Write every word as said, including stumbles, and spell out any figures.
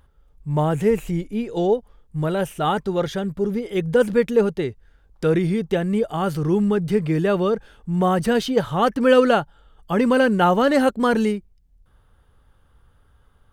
माझे C. E. ओ. मला सात वर्षांपूर्वी एकदाच भेटले होते, तरीही त्यांनी आज रूममध्ये गेल्यावर माझ्याशी हात मिळवला आणि मला नावाने हाक मारली!